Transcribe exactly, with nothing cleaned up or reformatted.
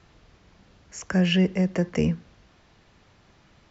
скажи это ты